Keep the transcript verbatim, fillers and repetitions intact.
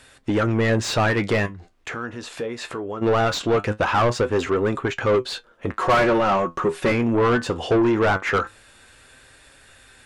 The young man sighed again, turned his face for one last look at the house of his relinquished hopes, and cried aloud profane words of holy rapture.